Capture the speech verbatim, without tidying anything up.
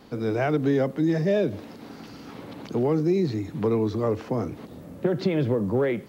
And it had to be up in your head. It wasn't easy, but it was a lot of fun. Their teams were great.